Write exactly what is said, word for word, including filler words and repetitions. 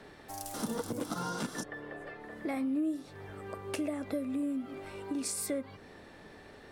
La nuit, au clair de lune, il se